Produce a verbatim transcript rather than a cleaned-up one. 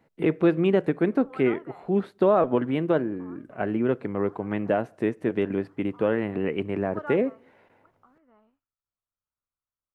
Eh, pues mira, te cuento que justo ah, volviendo al, al libro que me recomendaste, este de lo espiritual en el, en el arte,